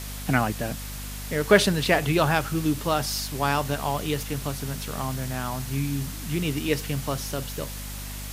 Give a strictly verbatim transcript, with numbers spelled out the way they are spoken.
And I like that. A question in the chat: do y'all have Hulu Plus? Wild that all E S P N Plus events are on there now. Do you do you need the E S P N Plus sub still?